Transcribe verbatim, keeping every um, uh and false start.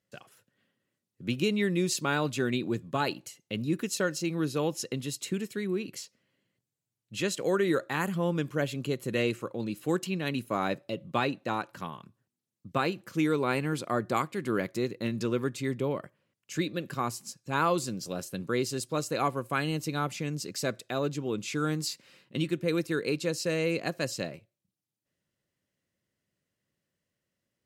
Begin your new smile journey with Byte, and you could start seeing results in just two to three weeks. Just order your at-home impression kit today for only fourteen ninety-five at byte dot com. Byte clear aligners are doctor-directed and delivered to your door. Treatment costs thousands less than braces, plus they offer financing options, accept eligible insurance, and you could pay with your H S A, F S A.